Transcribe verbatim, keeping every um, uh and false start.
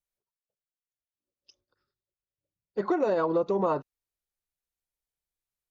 E quella è un'automatica.